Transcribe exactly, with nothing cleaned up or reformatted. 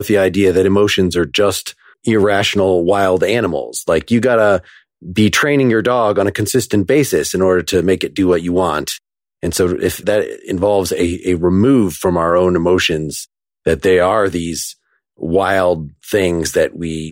the idea that emotions are just irrational, wild animals. Like, you gotta be training your dog on a consistent basis in order to make it do what you want. And so if that involves a, a remove from our own emotions, that they are these wild things that we